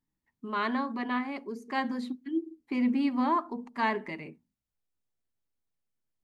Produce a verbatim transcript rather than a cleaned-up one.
मानव बना है उसका दुश्मन, फिर भी वह उपकार करे।